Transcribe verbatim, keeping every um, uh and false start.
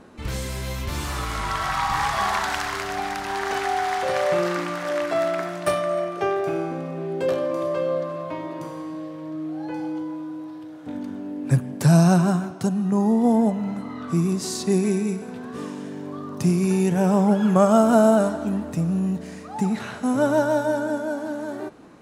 Nagtatanong isip, di raw maintindihan.